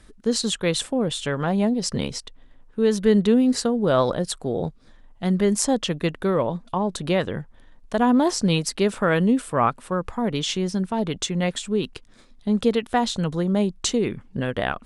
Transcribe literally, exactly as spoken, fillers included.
This is Grace Forrester, my youngest niece, who has been doing so well at school and been such a good girl altogether that I must needs give her a new frock for a party she is invited to next week, and get it fashionably made too, no doubt.